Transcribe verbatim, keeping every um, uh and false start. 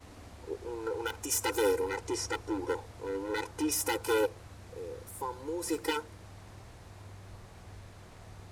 un, un artista vero, un artista puro, un artista che eh, fa musica